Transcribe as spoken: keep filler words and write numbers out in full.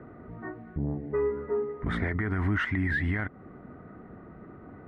После обеда вышли из Яр...